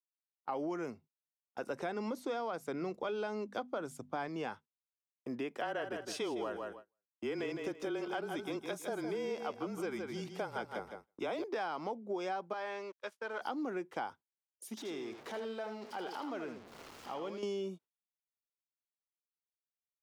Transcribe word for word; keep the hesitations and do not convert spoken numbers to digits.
a wurin a tsakanin masoya wasannin ƙwallon ƙafar Sifaniya, inda ya ƙara da cewar yanayin tattalin arzikin ƙasar ne abin zargi kan hakan. Yayin da magoya bayan ƙasar Amurka suke kallon al'amarin a wani